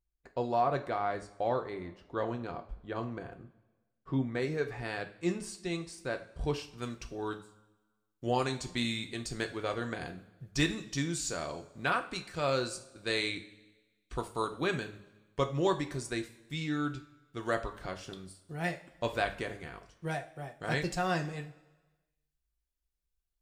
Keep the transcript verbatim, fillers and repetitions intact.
a lot of guys our age growing up, young men, who may have had instincts that pushed them towards wanting to be intimate with other men, didn't do so, not because they preferred women, but more because they feared the repercussions right. of that getting out. Right, right. Right. At the time, it,